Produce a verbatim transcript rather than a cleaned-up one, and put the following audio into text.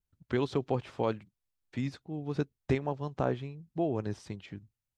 Pelo seu portfólio físico, você tem uma vantagem boa nesse sentido.